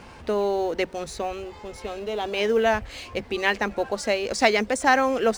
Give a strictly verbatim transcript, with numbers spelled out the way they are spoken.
De punción, punción de la médula espinal tampoco se... O sea, ya empezaron los